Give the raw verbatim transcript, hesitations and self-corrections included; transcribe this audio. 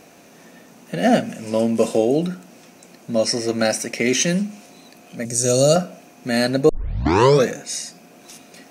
And M, and lo and behold, muscles of mastication, maxilla, mandible, molars.